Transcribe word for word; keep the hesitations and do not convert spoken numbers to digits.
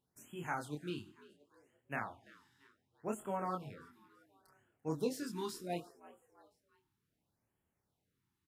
he has with me. Now, what's going on here? Well, this is most like